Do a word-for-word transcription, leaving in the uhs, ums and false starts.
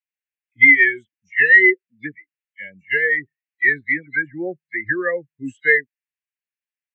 He is Jay Livy, and Jay is the individual, the hero, who saved